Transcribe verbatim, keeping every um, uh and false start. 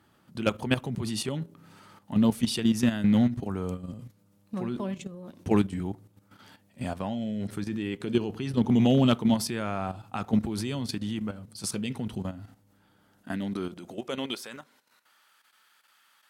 de la première composition, on a officialisé un nom pour le, pour, oui, le, pour, le, duo, ouais. pour le duo. Et avant, on faisait des, que des reprises. Donc, au moment où on a commencé à, à composer, on s'est dit ben, ça serait bien qu'on trouve un, un nom de, de groupe, un nom de scène.